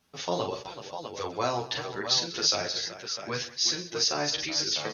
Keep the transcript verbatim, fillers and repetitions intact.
Follow up, the well-tempered synthesizer with synthesized pieces from